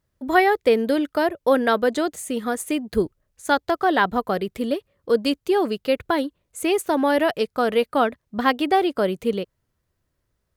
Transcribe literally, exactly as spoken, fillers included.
ଉଭୟ ତେନ୍ଦୁଲ୍‌କର୍ ଓ ନବଜୋତ୍ ସିଂହ ସିଦ୍ଧୁ ଶତକ ଲାଭ କରିଥିଲେ ଓ ଦ୍ୱିତୀୟ ୱିକେଟ୍ ପାଇଁ ସେ ସମୟର ଏକ ରେକର୍ଡ଼ ଭାଗିଦାରୀ କରିଥିଲେ ।